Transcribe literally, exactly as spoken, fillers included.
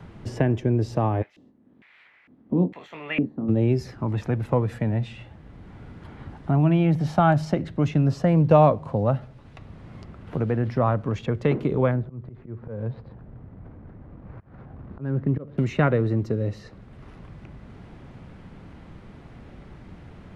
the centre and the side. We'll put some leaves on these, obviously, before we finish. And I'm going to use the size six brush in the same dark colour. Put a bit of dry brush, so take it away on some tissue first. And then we can drop some shadows into this.